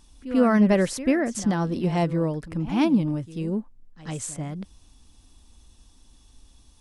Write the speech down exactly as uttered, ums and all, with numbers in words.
You are in better spirits now that you have your old companion with you, I said.